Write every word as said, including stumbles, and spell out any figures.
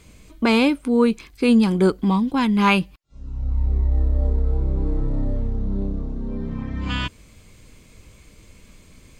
Bé vui khi nhận được món quà này.